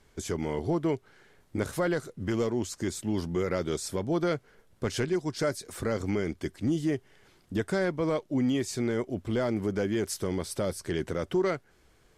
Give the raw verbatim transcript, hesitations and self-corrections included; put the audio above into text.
сёмага году на хвалях беларускай службы радыёсвабода пачалі гучаць фрагменты кнігі, якая была унесеная ў план выдавецтва «Мастацкая літаратура»